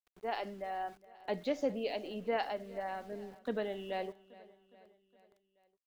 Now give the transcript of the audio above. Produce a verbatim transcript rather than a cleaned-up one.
الجسدي، الإيذاء من قبل